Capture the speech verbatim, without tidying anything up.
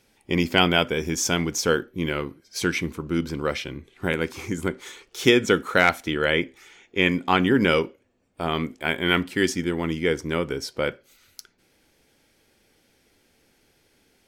and he found out that his son would start, you know, searching for boobs in Russian, right? Like he's like, kids are crafty, right? And on your note, um, and I'm curious, either one of you guys know this, but